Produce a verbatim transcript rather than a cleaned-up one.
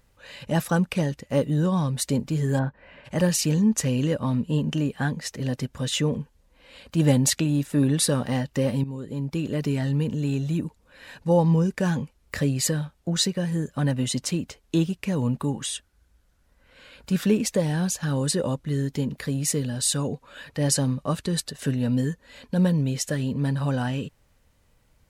er fremkaldt af ydre omstændigheder, er der sjældent tale om egentlig angst eller depression. De vanskelige følelser er derimod en del af det almindelige liv, hvor modgang, kriser, usikkerhed og nervøsitet ikke kan undgås. De fleste af os har også oplevet den krise eller sorg, der som oftest følger med, når man mister en, man holder af.